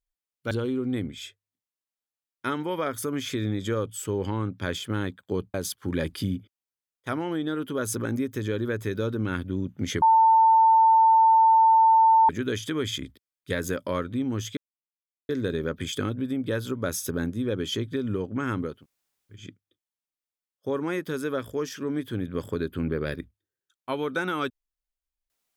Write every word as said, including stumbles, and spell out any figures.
غذایی رو نمیشه. انواع و اقسام شیرینیجات، سوهان، پشمک، قطعس، پولکی، تمام اینا رو تو بسته‌بندی تجاری و تعداد محدود میشه توجه داشته باشید. گز آردی مشکل داره و پیشنهاد میدیم گز رو بسته‌بندی و به شکل لقمه همراهتون باشید. خرمای تازه و خشک رو میتونید با خودتون ببرید. آوردن